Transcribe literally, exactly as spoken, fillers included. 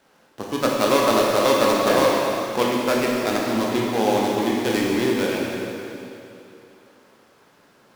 פשוט הצלות על הצלות על הצלות. כל מצד אנחנו נותנים פה נקודים של איומים ו...